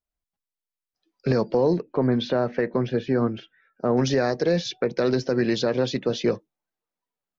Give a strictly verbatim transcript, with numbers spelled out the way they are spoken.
Leopold començà a fer concessions a uns i a altres per tal d'estabilitzar la situació.